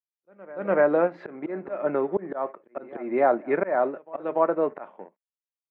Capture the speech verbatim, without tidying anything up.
La novel·la s'ambienta en algun lloc entre ideal i real a la vora del Tajo.